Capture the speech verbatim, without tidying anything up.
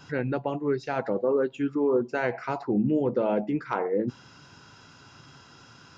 人的帮助下找到了居住在卡土木的丁卡人。